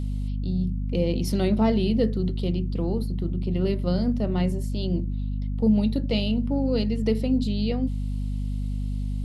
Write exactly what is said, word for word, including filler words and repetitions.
E é, isso não invalida tudo que ele trouxe, tudo que ele levanta, mas assim, por muito tempo eles defendiam